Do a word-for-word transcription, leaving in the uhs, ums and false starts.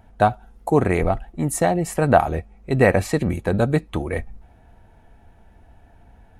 correva in sede stradale ed era servita da vetture.